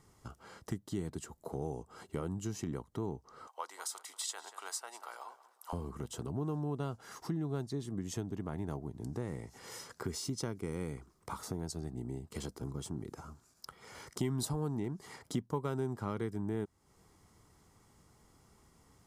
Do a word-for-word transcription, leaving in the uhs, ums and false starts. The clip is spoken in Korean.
듣기에도 좋고 연주 실력도 어디 가서 뒤지지 않은 클래스 아닌가요? 어, 그렇죠. 너무너무나 훌륭한 재즈 뮤지션들이 많이 나오고 있는데 그 시작에 박성현 선생님이 계셨던 것입니다. 김성원님, 깊어가는 가을에 듣는